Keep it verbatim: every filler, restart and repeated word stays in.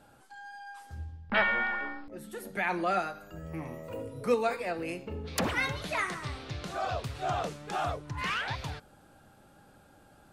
It's just bad luck. Hmm. Good luck, Ellie. Go, go, go!